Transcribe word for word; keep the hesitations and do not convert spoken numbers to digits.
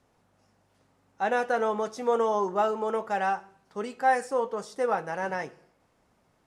あなたの持ち物を奪う者から取り返そうとしてはならない。